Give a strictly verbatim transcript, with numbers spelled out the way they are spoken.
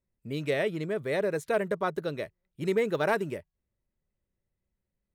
நீங்க இனிமே வேற ரெஸ்டாரண்ட்ட பாத்துக்கங்க. இனிமே இங்க வராதீங்க.